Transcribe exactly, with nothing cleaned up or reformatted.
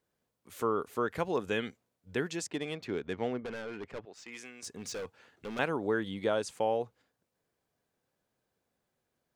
for for a couple of them, they're just getting into it. They've only been at it a couple seasons, and so no matter where you guys fall,